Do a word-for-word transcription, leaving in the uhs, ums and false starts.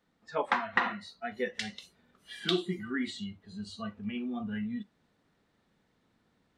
Tell for my hands, I get like filthy greasy because it's like the main one that I use.